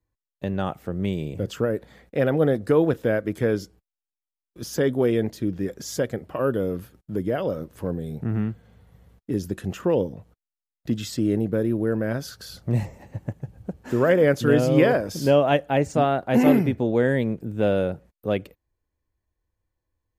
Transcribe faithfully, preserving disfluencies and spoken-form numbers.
and not for me. That's right. And I'm going to go with that because segue into the second part of the gala for me mm-hmm. is the control. Did you see anybody wear masks? The right answer no, is yes. No, I, I saw I saw the people wearing the like